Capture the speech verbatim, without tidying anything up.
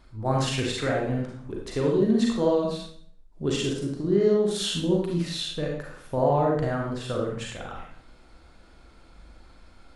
Monstrous dragon, with Tilda in his claws, was just a little smoky speck far down the southern sky.